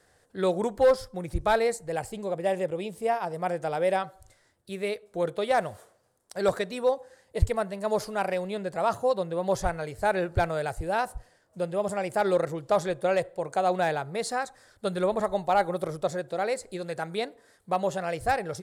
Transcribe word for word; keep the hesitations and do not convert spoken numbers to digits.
los grupos municipales de las cinco capitales de provincia, además de Talavera y de Puerto Llano. El objetivo es que mantengamos una reunión de trabajo donde vamos a analizar el plano de la ciudad, donde vamos a analizar los resultados electorales por cada una de las mesas, donde lo vamos a comparar con otros resultados electorales y donde también vamos a analizar en los